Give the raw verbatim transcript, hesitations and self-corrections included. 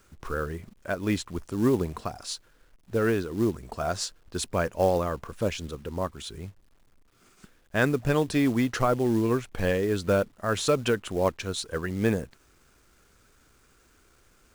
Prairie, at least with the ruling class. There is a ruling class, despite all our professions of democracy. And the penalty we tribal rulers pay is that our subjects watch us every minute.